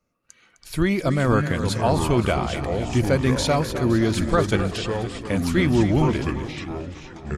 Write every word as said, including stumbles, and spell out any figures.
Three Americans also died defending South Korea's president, and three were wounded.